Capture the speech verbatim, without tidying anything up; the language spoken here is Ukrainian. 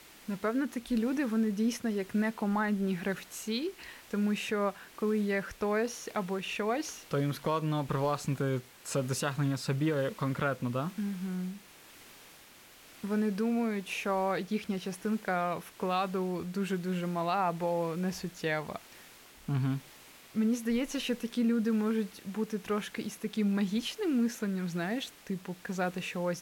Напевно, такі люди, вони дійсно як некомандні гравці, тому що коли є хтось або щось... То їм складно привласнити це досягнення собі конкретно, так? Да? Угу. Вони думають, що їхня частинка вкладу дуже-дуже мала або несуттєва. Угу. Мені здається, що такі люди можуть бути трошки із таким магічним мисленням, знаєш, типу казати, що ось